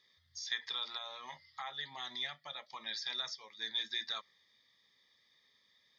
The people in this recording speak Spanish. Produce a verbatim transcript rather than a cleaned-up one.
se trasladó a Alemania para ponerse a las órdenes de Daud.